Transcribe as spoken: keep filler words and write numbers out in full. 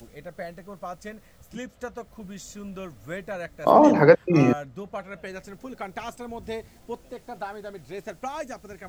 এটা প্যান্টটা কেমন পাচ্ছেন, স্লিপসটা তো খুবই সুন্দর ওয়েটার একটা স্লিপ, আর দোপাট্টাটা পেয়ে যাচ্ছেন ফুল কন্ট্রাস্টের মধ্যে। প্রত্যেকটা দামি দামি ড্রেসের প্রাইস আপনাদের